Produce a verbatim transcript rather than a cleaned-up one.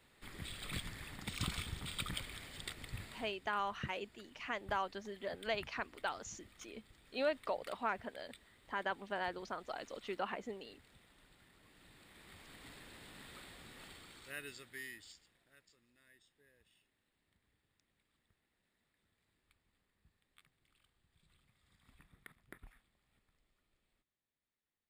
可以到海底看到就是人类看不到的世界。因为狗的话，可能它大部分在路上走来走去，都还是你。That is a beast. That's a nice fish.